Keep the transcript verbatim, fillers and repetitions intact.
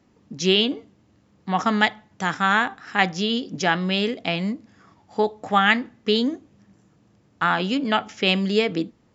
Jane, Mohamed Taha Haji Jamil and Ho Kwon Ping are you not familiar with